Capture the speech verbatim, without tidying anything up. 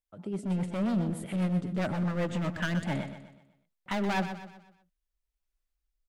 these new things and their own original content. I love